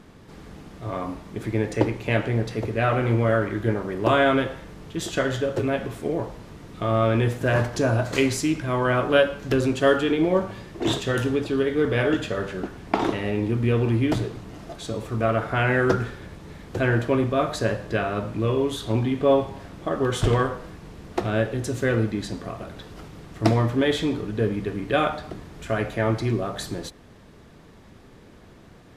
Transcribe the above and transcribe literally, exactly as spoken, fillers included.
Um, if you're going to take it camping or take it out anywhere, you're going to rely on it, just charge it up the night before. Uh, and if that uh, A C power outlet doesn't charge anymore, just charge it with your regular battery charger and you'll be able to use it. So for about a hundred, one hundred twenty bucks at uh, Lowe's, Home Depot, hardware store, uh, it's a fairly decent product. For more information, go to w w w dot tri county locksmiths dot com.